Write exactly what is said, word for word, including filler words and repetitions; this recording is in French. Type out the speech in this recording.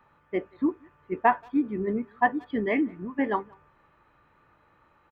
Cette soupe fait partie du menu traditionnel du Nouvel An.